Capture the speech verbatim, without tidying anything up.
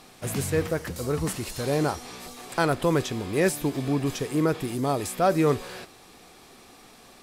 s desetak vrhunskih terena, a na tome ćemo mjestu u buduće imati i mali stadion